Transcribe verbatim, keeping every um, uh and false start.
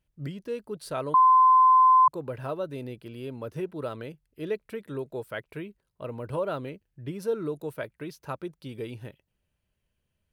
बीते कुछ सालों को बढ़ावा देने के लिए मधेपुरा में इलेक्ट्रिक लोको फैक्ट्री और मढ़ौरा में डीज़ल लोको फैक्ट्री स्थापित की गई हैं।